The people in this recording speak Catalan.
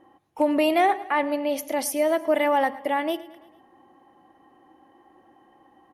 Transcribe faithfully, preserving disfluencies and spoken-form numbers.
Combina administració de correu electrònic.